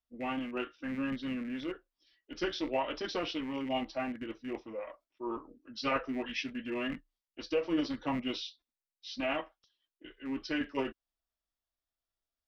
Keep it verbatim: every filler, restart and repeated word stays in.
whine and write fingerings in your music. It takes a while. It takes actually a really long time to get a feel for that, for exactly what you should be doing. It definitely doesn't come just snap. It, it would take like